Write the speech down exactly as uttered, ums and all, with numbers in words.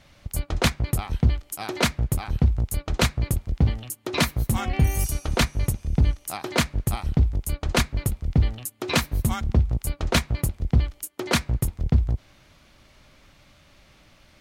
Ah, ah, ah. Ah, ah.